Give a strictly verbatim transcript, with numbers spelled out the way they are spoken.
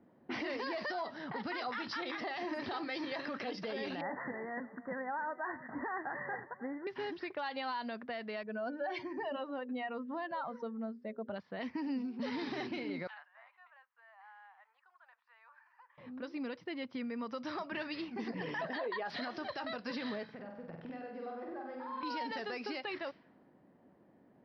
Je to úplně obyčejné znamení jako každé jiné. To je skvělá otázka. Bych se přikláněla ano k té diagnoze. Rozhodně rozdvojená osobnost jako prase. Prosím, roďte děti mimo toto období. Já se na to ptám, protože moje dcera se taky narodila ve znamení blížence, takže...